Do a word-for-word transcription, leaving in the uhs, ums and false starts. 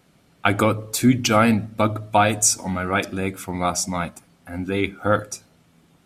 I got two giant bug bites on my right leg from last night, and they hurt.